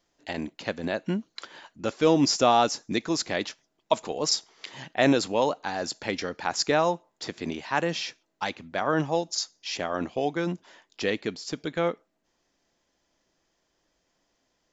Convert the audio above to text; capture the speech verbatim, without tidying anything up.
and Kevinetton. The film stars Nicolas Cage, of course, and as well as Pedro Pascal, Tiffany Haddish, Ike Barinholtz, Sharon Horgan, Jacob Typico,